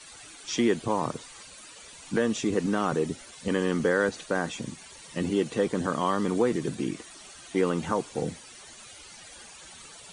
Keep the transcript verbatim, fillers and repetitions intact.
She had paused. Then she had nodded in an embarrassed fashion, and he had taken her arm and waited a beat, feeling helpful.